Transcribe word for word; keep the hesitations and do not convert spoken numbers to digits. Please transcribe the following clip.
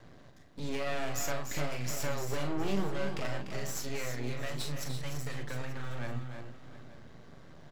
Yes, okay, so when we look at this year, you mentioned some things that are going on